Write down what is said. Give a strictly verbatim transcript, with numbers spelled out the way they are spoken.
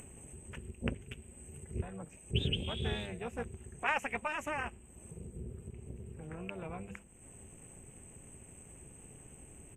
¡Mate, Joseph! ¡Pasa, qué pasa! Cerrando la banda.